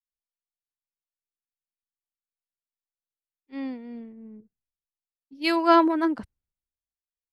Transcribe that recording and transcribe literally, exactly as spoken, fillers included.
うんうんうん。企業側もなんか